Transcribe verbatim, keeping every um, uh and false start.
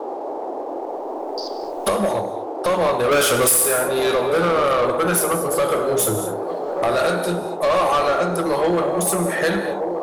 طبعا طبعا يا باشا، بس يعني ربنا ربنا يسامحنا في اخر موسم. على قد اه على قد ما هو الموسم حلو،